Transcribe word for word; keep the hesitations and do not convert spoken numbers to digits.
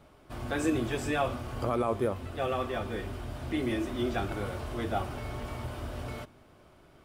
但是你就是要把它捞掉，要捞掉，对，避免影响这个味道。